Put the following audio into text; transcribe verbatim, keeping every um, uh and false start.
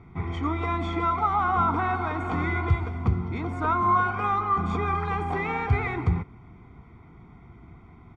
Şu yaşama hevesini, insanların cümlesini